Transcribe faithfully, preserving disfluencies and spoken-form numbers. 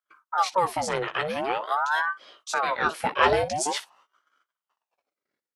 Nicht nur für seine Anhänger und, sondern auch für alle, die sich